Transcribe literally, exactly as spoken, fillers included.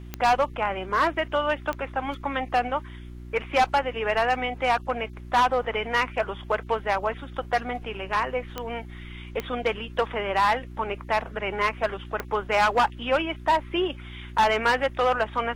que además de todo esto que estamos comentando, el CIAPA deliberadamente ha conectado drenaje a los cuerpos de agua. Eso es totalmente ilegal, es un es un delito federal conectar drenaje a los cuerpos de agua, y hoy está así. Además de todas las zonas